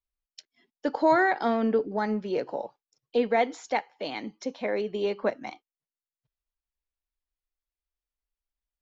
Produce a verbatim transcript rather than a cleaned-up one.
The Corps owned one vehicle, a red step van to carry the equipment.